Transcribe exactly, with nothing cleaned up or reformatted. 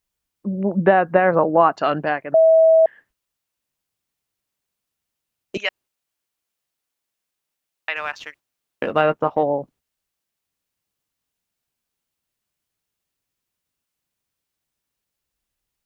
That there's a lot to unpack in Yeah. I know Western. That's the whole.